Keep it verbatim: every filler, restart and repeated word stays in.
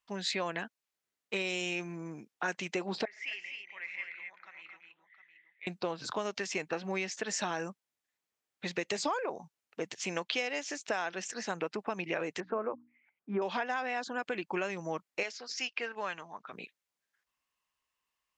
funciona. Em, a ti te gusta el cine, por ejemplo, Juan Camilo. Entonces, cuando te sientas muy estresado, pues vete solo. Vete, si no quieres estar estresando a tu familia, vete solo y ojalá veas una película de humor. Eso sí que es bueno, Juan Camilo.